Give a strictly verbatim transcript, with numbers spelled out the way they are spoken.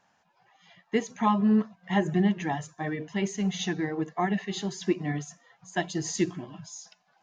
This problem has been addressed by replacing sugar with artificial sweeteners such as sucralose.